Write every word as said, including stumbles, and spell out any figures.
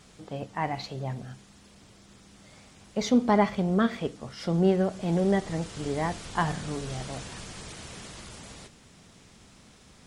de Arashiyama. Es un paraje mágico sumido en una tranquilidad arrulladora.